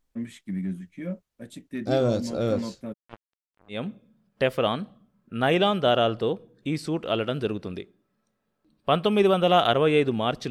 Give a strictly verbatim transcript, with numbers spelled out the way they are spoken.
gibi gözüküyor. Açık dediği Evet, nokta evet. nokta టెఫ్రాన్, nylon దారాలతో ఈ suit అల్లడం జరుగుతుంది. పంతొమ్మిది వందల అరవై ఐదు మార్చి